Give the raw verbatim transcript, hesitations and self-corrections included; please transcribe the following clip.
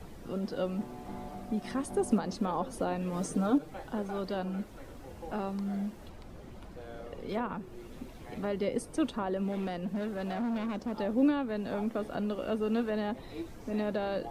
Und ähm, wie krass das manchmal auch sein muss, ne? Also dann, ähm, ja, weil der ist total im Moment, ne? Wenn er Hunger hat, hat er Hunger, wenn irgendwas anderes, also ne, wenn er, wenn er da